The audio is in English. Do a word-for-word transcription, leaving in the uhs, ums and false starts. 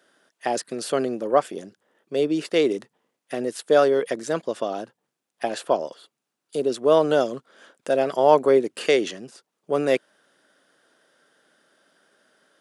as concerning the ruffian, may be stated, and its failure exemplified, as follows. It is well known that on all great occasions, when they